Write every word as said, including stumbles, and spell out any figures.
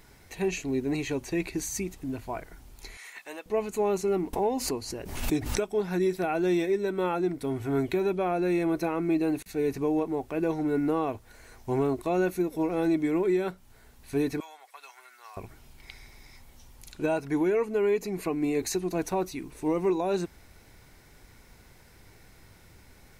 intentionally, then he shall take his seat in the fire. And the Prophet ﷺ also said, اتقوا الحديث علي إلا ما علمتم فمن كذب علي متعمدا فيتبوأ مقعده من النار ومن قال في القرآن برؤية فيتبوأ مقعده من النار. That beware of narrating from me except what I taught you, for whoever lies